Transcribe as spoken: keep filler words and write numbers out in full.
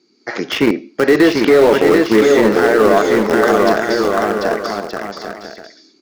cheap, but it is scalable if we assume hierarchical context.